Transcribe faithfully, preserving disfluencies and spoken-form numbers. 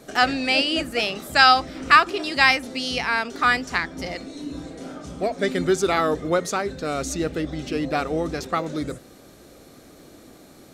Amazing. So how can you guys be um, contacted? Well, they can visit our website, uh, C F A B J dot org. That's probably the